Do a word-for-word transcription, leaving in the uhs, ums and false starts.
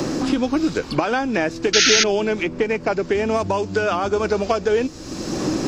මොකටද බලන්න ඇස් දෙක තියෙන ඕන එක්කෙනෙක් අද පේනවා බෞද්ධ ආගමට මොකද්ද වෙන්නේ